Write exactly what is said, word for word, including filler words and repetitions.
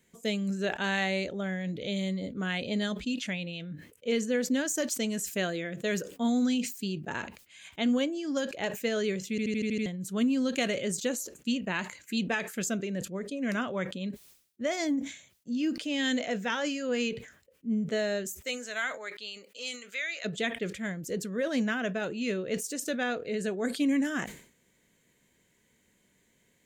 things that I learned in my N L P training is there's no such thing as failure. There's only feedback. And when you look at failure through the lens, when you look at it as just feedback, feedback for something that's working or not working, then you can evaluate the things that aren't working in very objective terms. It's really not about you. It's just about, is it working or not?